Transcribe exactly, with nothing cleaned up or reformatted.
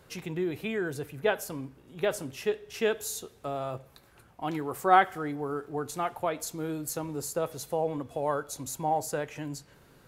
What you can do here is if you've got some you got some chi chips uh, on your refractory where, where it's not quite smooth, some of the stuff is falling apart, some small sections,